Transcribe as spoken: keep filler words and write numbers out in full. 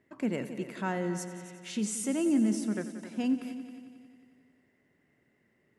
provocative because she's sitting in this sort of pink